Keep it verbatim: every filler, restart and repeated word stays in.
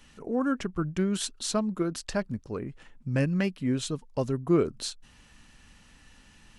In order to produce some goods technically, men make use of other goods.